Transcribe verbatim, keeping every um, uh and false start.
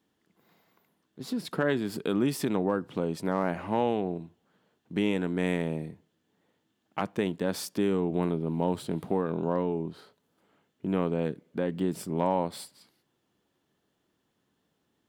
It's just crazy. It's, at least in the workplace. Now at home, being a man, I think that's still one of the most important roles, you know, that, that gets lost